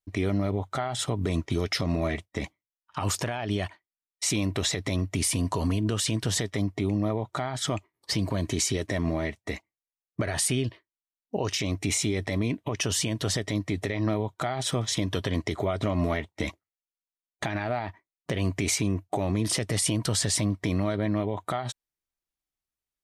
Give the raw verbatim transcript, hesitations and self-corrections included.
veintidós nuevos casos, veintiocho muertes. Australia, ciento setenta y cinco mil doscientos setenta y uno nuevos casos, cincuenta y siete muertes. Brasil, ochenta y siete mil ochocientos setenta y tres nuevos casos, ciento treinta y cuatro muertes. Canadá, treinta y cinco mil setecientos sesenta y nueve nuevos casos,